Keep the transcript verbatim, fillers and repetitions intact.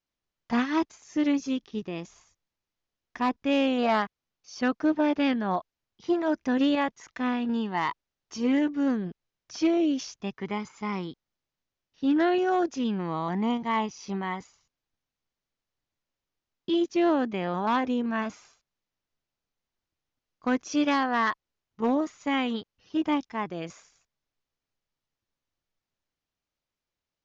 多発する時期です。家庭や職場での火の取り扱いには十分注意してください。火の用心をお願いします。以上で終わります。こちらは防災日高です。